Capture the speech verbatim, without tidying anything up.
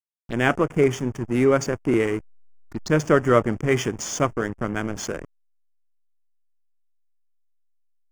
an application to the U S F D A to test our drug in patients suffering from M S A.